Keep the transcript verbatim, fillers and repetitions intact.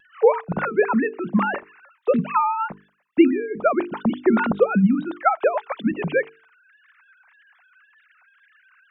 Das wäre letztes Mal. Nee, da habe ich das nicht gemacht. So an News, es gab ja auch was mit dem Jack.